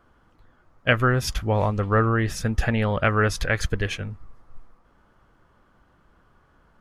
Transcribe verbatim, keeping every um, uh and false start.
Everest while on the Rotary Centennial Everest Expedition.